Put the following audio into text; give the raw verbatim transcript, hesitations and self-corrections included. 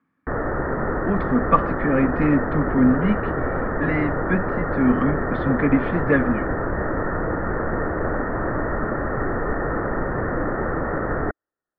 Autre particularité toponymique, les petites rues sont qualifiées d'avenues.